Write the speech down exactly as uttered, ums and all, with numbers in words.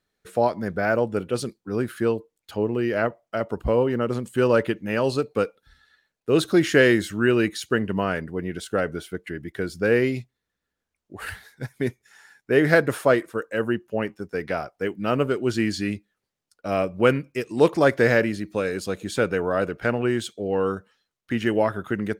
fought and they battled, that it doesn't really feel totally ap- apropos. You know, it doesn't feel like it nails it, but those cliches really spring to mind when you describe this victory, because they, I mean, they had to fight for every point that they got. They, none of it was easy. Uh, when it looked like they had easy plays, like you said, they were either penalties or P J Walker couldn't get